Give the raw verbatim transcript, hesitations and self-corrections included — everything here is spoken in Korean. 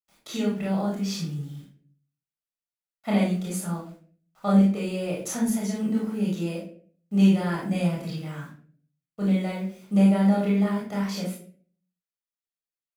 기업으로 얻으심이니 하나님께서 어느 때에 천사 중 누구에게 네가 내 아들이라 오늘날 내가 너를 낳았다 하셨으니